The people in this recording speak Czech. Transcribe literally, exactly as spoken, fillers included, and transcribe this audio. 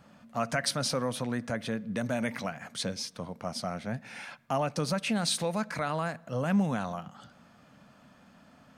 Ale tak jsme se rozhodli, takže jdeme rychle přes toho pasáže. Ale to začíná slova krále Lemuela.